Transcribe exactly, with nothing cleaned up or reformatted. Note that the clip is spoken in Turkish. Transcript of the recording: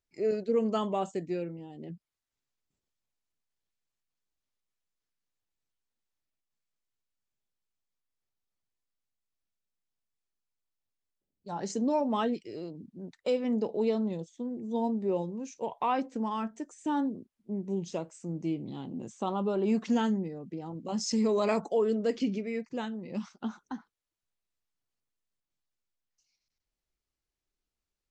e, durumdan bahsediyorum yani. Ya işte normal e, evinde uyanıyorsun, zombi olmuş. O item'ı artık sen bulacaksın diyeyim yani. Sana böyle yüklenmiyor bir yandan şey olarak oyundaki gibi yüklenmiyor.